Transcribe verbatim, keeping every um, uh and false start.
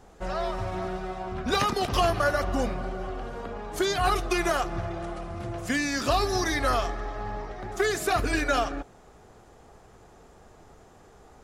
لا مقام لكم في أرضنا، في غورنا، في سهلنا.